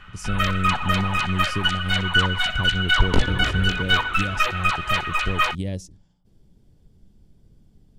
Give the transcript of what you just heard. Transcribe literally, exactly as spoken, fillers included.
the same monotony, sitting behind the desk, typing reports every single day. Yes, I have to type reports. Yes.